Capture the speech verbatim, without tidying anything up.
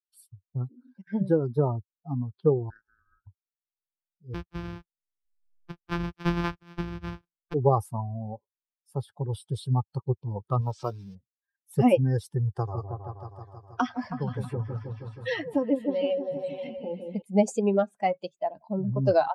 あじゃあ、じゃあ、あの、今日は、えおばあさんを刺し殺してしまったことを旦那さんに説はい。明してみたら、あ、どうでしょうか。そうですね。説明してみます。帰ってきたら、こんなことがあっ